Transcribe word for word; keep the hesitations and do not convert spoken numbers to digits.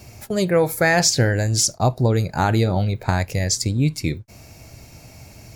definitely grow faster than just uploading audio-only podcasts to YouTube.